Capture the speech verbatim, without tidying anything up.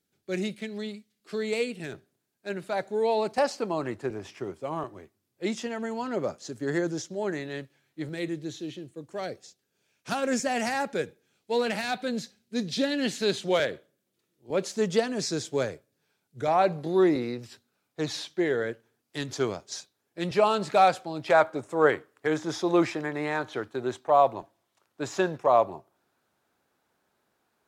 but he can recreate him. And in fact, we're all a testimony to this truth, aren't we? Each and every one of us, if you're here this morning and you've made a decision for Christ. How does that happen? Well, it happens the Genesis way. What's the Genesis way? God breathes his Spirit into us. In John's Gospel in chapter three, here's the solution and the answer to this problem, the sin problem.